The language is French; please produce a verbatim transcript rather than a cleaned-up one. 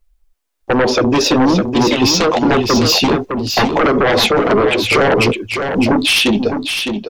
Pendant cette décennie, il écrit cinq romans policiers en collaboration avec George Whitfield.